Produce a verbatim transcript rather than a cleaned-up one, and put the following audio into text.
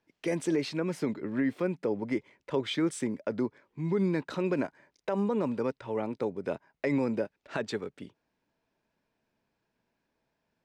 Cancellation ꯑꯃꯁꯨꯡ refund ꯇꯧꯕꯒꯤ ꯊꯧꯁꯤꯜꯁꯤꯡ ꯑꯗꯨ ꯃꯨꯟꯅ ꯈꯪꯕꯅ ꯇꯝꯕ ꯉꯝꯗꯕ ꯊꯧꯔꯥꯡ ꯇꯧꯕꯗ ꯑꯩꯉꯣꯟꯗ ꯊꯥꯖꯕ ꯄꯤ꯫